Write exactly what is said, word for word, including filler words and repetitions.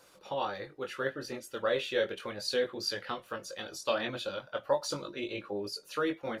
pi, which represents the ratio between a circle's circumference and its diameter, approximately equals three point